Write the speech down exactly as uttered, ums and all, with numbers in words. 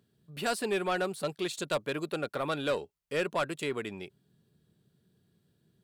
అభ్యాస నిర్మాణం సంక్లిష్టత పెరుగుతున్న క్రమంలో ఏర్పాటు చేయబడింది.